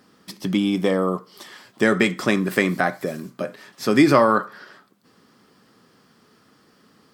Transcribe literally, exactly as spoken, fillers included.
to be their their big claim to fame back then. But so these are